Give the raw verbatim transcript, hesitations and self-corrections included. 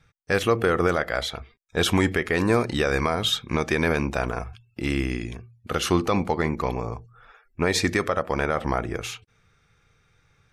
Es lo peor de la casa. Es muy pequeño y además no tiene ventana y resulta un poco incómodo. No hay sitio para poner armarios.